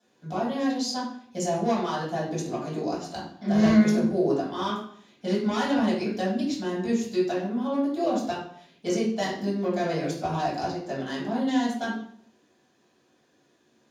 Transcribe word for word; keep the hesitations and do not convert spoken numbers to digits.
Painajaisessa, ja sä huomaat, että sä et pysty vaikka juosta, tai mm. sä et pysty huutamaan. Ja sit mä aina vähän ihmettelen, että miksi mä en pysty, tai että mä haluan nyt juosta. Ja sitten, nyt mulla kävi just vähän aikaa sitten, mä näin painajaista.